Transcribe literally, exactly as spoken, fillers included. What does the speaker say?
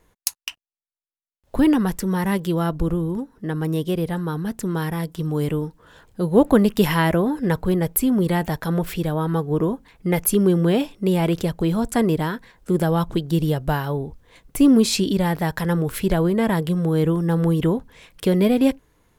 Kwĩna matu ma rangi wa buruu na manyegerera ma matu ma rangi mwerũ. Gũkũ nĩ kĩharo na kwĩna timu irathaka mũbira wa magũrũ na timu ĩmwe nĩ yarĩkia kwĩhotanĩra thutha wa kũingĩria mbaũ. Timu ici irathaka na mũbira wĩna rangi mwerũ na mũirũ, kĩonereria